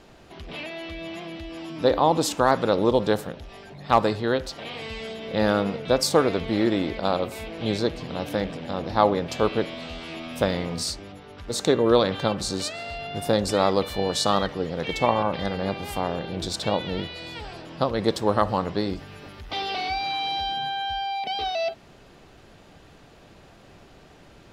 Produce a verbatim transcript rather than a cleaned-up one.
They all describe it a little different, how they hear it. And that's sort of the beauty of music, and I think uh, how we interpret things. This cable really encompasses the things that I look for sonically in a guitar and an amplifier, and just help me, help me get to where I want to be.